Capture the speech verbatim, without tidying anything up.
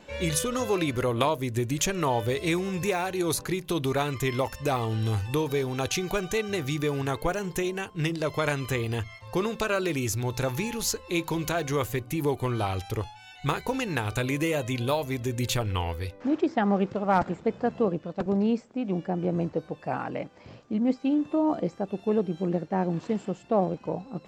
Il suo nuovo libro, Lovid diciannove, è un diario scritto durante il lockdown, dove una cinquantenne vive una quarantena nella quarantena, con un parallelismo tra virus e contagio affettivo con l'altro. Ma com'è nata l'idea di Lovid diciannove? Noi ci siamo ritrovati spettatori protagonisti di un cambiamento epocale. Il mio istinto è stato quello di voler dare un senso storico a